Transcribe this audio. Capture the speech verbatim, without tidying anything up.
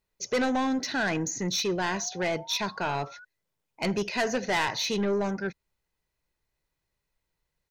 It's been a long time since she last read Chekhov, and because of that she no longer